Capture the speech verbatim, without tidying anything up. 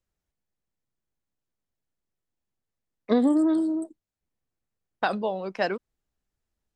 Uhum. Tá bom, eu quero.